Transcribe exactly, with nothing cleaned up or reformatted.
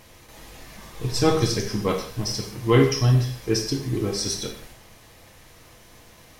A circus acrobat must have a well-trained vestibular system.